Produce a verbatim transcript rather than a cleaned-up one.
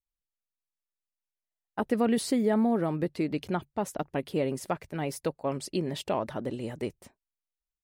Att det var Lucia morgon betydde knappast att parkeringsvakterna i Stockholms innerstad hade ledigt.